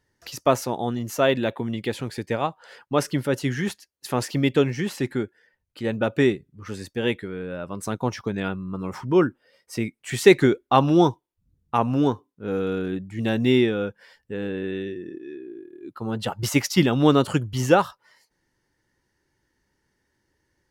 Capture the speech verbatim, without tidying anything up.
qui se passe en, en inside, la communication, et cetera. Moi, ce qui me fatigue juste, enfin, ce qui m'étonne juste, c'est que Kylian Mbappé, j'ose espérer qu'à vingt-cinq ans, tu connais maintenant le football, c'est, tu sais que à moins, à moins euh, d'une année, euh, euh, comment dire, bissextile, à moins d'un truc bizarre,